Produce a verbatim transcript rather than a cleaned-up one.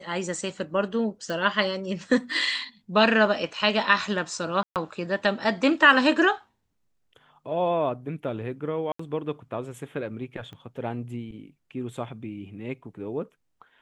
عايزة أسافر برضه بصراحة يعني برّه بقت حاجة أحلى بصراحة وكده. طَب قدّمت على هجرة؟ اه قدمت على الهجرة، وعاوز برضه كنت عاوز اسافر امريكا عشان خاطر عندي كيلو صاحبي هناك وكدهوت.